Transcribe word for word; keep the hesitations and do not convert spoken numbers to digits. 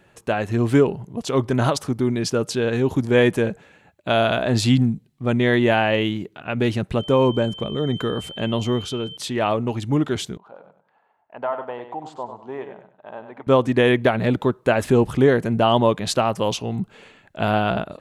de tijd heel veel. Wat ze ook daarnaast goed doen, is dat ze heel goed weten uh, en zien wanneer jij een beetje aan het plateau bent qua learning curve. En dan zorgen ze dat ze jou nog iets moeilijkers doen geven. En daardoor ben je constant aan het leren. En ik heb wel het idee dat ik daar een hele korte tijd veel heb geleerd. En daarom ook in staat was om uh,